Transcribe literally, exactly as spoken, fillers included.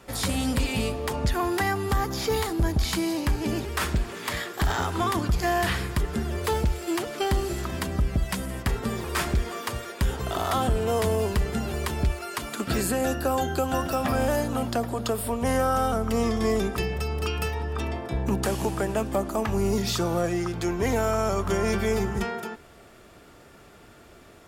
chingi tumemachi machi amoja alo tukizeka ukang'oka meno takutafunia mimi nitakupenda mpaka mwisho wa hii dunia baby